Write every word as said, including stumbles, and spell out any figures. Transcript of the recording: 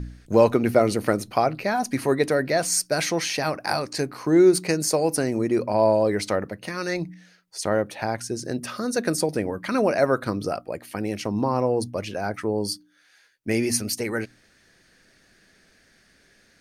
Welcome to Founders and Friends podcast. Before we get to our guests, special shout out to Cruise Consulting. We do all your startup accounting, startup taxes, and tons of consulting work, kind of whatever comes up, like financial models, budget actuals, maybe some state registration.